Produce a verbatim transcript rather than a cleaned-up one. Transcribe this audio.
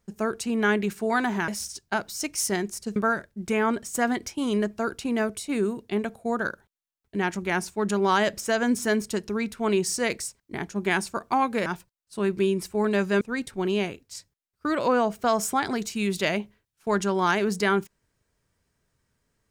thirteen ninety-four and a half, up six cents to November, down seventeen to thirteen oh two and a quarter. Natural gas for July up seven cents to three twenty-six. Natural gas for August. Soybeans for November three twenty-eight. Crude oil fell slightly Tuesday. For July, it was down